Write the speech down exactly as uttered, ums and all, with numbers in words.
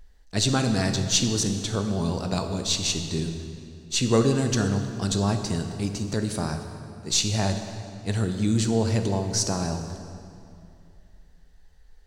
As you might imagine, she was in turmoil about what she should do. She wrote in her journal on July tenth, eighteen thirty-five, that she had, in her usual headlong style,